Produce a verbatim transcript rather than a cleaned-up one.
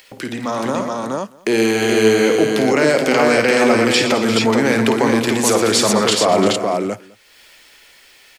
più di mana, più di mana e... oppure per avere la velocità del movimento quando utilizzate il Summoner Spell.